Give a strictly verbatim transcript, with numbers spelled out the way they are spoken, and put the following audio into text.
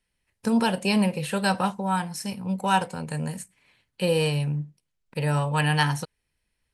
de un partido en el que yo capaz jugaba, no sé, un cuarto, ¿entendés? Eh, pero bueno, nada,